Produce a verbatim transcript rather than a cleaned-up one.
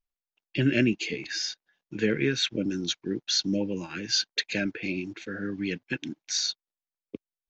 In any case, various women's groups mobilized to campaign for her readmittance.